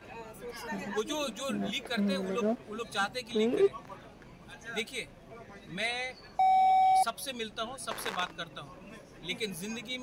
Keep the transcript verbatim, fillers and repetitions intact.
वो जो जो लीक करते हैं वो लोग वो लोग चाहते हैं कि लीक करें। देखिए, मैं सबसे मिलता हूँ, सबसे बात करता हूँ, लेकिन जिंदगी में